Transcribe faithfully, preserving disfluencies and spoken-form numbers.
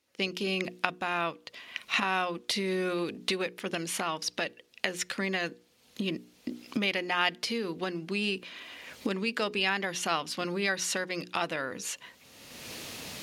thinking about how to do it for themselves. But as Karina you made a nod too, when we when we go beyond ourselves, when we are serving others,